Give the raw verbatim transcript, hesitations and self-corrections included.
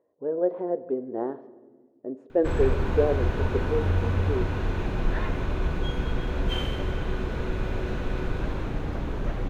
Well, it had been that, and Spencer's done it with the business too.